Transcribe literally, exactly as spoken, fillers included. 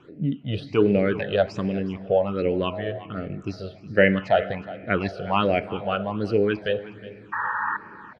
you still know that you have someone in your corner that will love you. Um, this is very much, I think, at least in my life, what my mum has always been.